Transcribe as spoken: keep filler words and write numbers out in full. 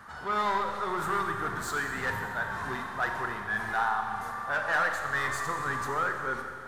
Well, it was really good to see the effort that we, they put in, and um, our extra man still needs work, but